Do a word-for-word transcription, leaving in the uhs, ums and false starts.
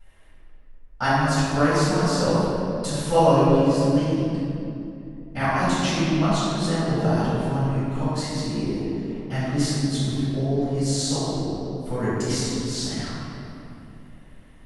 I must brace myself to follow his lead. Our attitude must resemble that of one who cocks his ear and listens with all his soul for a distant sound.